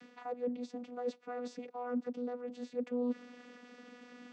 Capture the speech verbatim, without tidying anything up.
Have your decentralized privacy arm that leverages your tool.